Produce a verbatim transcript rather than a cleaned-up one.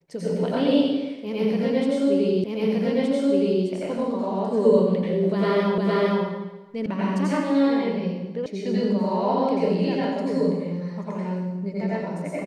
Thực sự vẫn đi, em phải cân nhắc chút vì em phải cân nhắc chút vì sẽ không có thường để bù vào vào nên bám chắc này, tức chứ đừng có kiểu nghĩ là có thường hoặc là người ta bảo sẽ